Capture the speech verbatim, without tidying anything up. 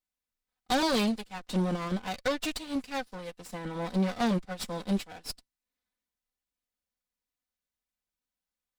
Only, the captain went on, I urge you to aim carefully at this animal in your own personal interest.